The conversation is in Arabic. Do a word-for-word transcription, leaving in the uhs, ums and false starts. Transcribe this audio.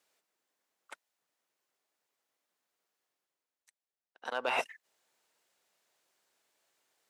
انا بحب